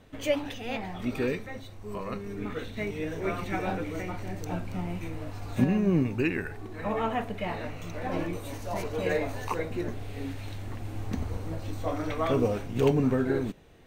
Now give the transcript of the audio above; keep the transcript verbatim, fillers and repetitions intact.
Drink it. Okay. All right. Mashed potato, or you could have other potatoes. Okay. Mmm, beer. Oh, I'll have the gallon, please. Take care. How about Yeoman Burger?